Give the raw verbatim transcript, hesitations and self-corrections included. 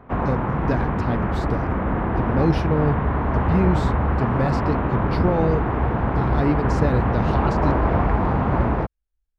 of that type of stuff. Emotional abuse, domestic control. Uh, I even said it, the hostage